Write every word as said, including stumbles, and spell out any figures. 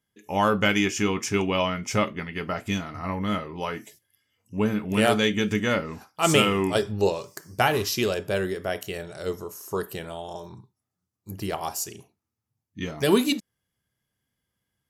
are Betty Ashiel, Chilwell, and Chuck going to get back in? I don't know. Like, when when yeah. are they good to go? I so, mean, like, look, Betty Ashiel better get back in over freaking um, Diassi. Yeah. Then we could